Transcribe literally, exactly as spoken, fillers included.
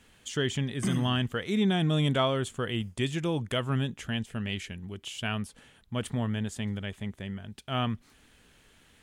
administration is in line for eighty-nine million dollars for a digital government transformation, which sounds much more menacing than I think they meant. Um,